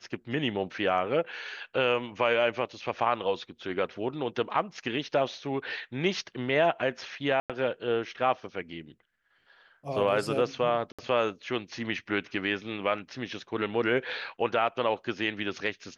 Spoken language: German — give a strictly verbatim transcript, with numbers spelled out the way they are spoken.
es gibt Minimum vier Jahre, ähm, weil einfach das Verfahren rausgezögert wurde. Und im Amtsgericht darfst du nicht mehr als vier Jahre äh, Strafe vergeben. Oh, So, das ist also ja, das war, das war schon ziemlich blöd gewesen, war ein ziemliches Kuddelmuddel. Und da hat man auch gesehen, wie das Rechtssystem